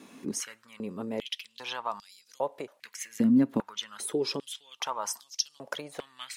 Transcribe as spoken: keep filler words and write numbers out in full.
u Sjedinjenim Američkim Državama i Evropi, dok se zemlja pogođena sušom suočava s novčanom krizom,